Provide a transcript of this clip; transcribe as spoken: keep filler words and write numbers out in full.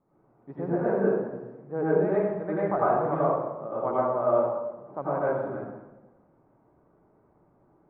以前甚至 the next the next part 要呃完呃上半段时间。